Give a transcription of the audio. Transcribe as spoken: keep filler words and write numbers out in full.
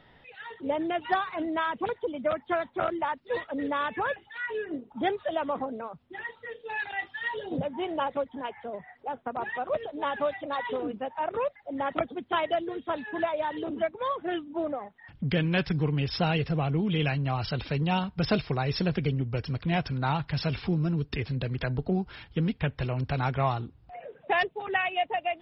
ለነዛ እናቶች ልጆቻቸውን ላጡ እናቶች ድምጽ ለመሆን ነው። ለዚህ እናቶች ናቸው ያስተባበሩት፣ እናቶች ናቸው የተጠሩት። እናቶች ብቻ አይደሉም፣ ሰልፉ ላይ ያሉት ደግሞ ህዝቡ ነው። ገነት ጉርሜሳ የተባሉ ሌላኛዋ ሰልፈኛ በሰልፉ ላይ ስለተገኙበት ምክንያትና ከሰልፉ ምን ውጤት እንደሚጠብቁ የሚከተለውን ተናግረዋል። ሰልፉ ላይ የተገኘ